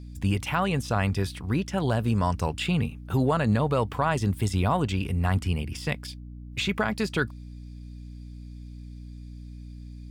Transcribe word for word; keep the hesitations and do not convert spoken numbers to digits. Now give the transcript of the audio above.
The Italian scientist Rita Levi-Montalcini, who won a Nobel Prize in Physiology in nineteen eighty-six. She practiced her